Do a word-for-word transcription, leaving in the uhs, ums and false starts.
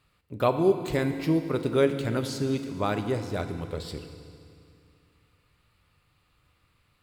گوٗوُک کھٮ۪ن چھُ پرتگٲلی کھٮ۪نو سۭتۍ واریٛاہ زِیادٕ مُتٲثِر۔